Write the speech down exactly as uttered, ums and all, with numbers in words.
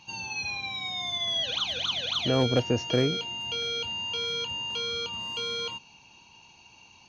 Now press S three.